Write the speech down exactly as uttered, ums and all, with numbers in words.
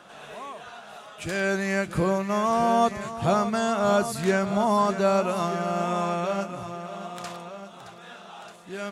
گریه کناد همه از یه مادرن،